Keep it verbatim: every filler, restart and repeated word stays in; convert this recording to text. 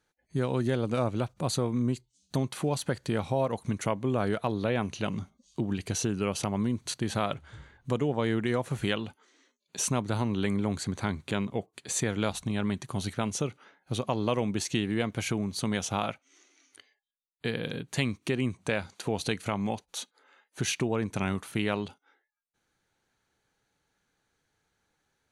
Ja, och gällande överlapp, alltså mitt, de två aspekter jag har och min trouble är ju alla egentligen olika sidor av samma mynt. Det är så här, vadå, vad gjorde jag för fel? Snabb handling, långsam i tanken och ser lösningar men inte konsekvenser. Alltså alla de beskriver ju en person som är så här, eh, tänker inte två steg framåt, förstår inte när han har gjort fel.